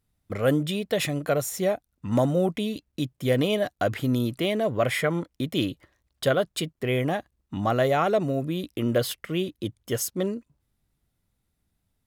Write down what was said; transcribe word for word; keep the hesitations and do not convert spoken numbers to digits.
रञ्जीतशङ्करस्य ममूटी इत्यनेन अभिनीतेन वर्षम् इति चलच्चित्रेण मलयालमूवी इण्डस्ट्री इत्यस्मिन्